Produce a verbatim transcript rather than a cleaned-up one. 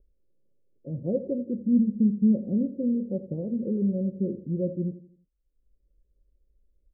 Erhalten geblieben sind nur einzelne Fassadenelemente, die über dem